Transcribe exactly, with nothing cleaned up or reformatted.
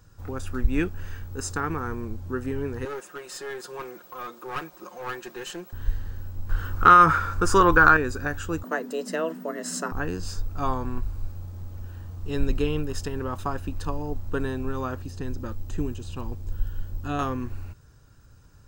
Quest review. This time I'm reviewing the Halo three Series one uh, Grunt, the Orange Edition. Uh, this little guy is actually quite detailed for his size. Um, in the game they stand about five feet tall, but in real life he stands about two inches tall. Um,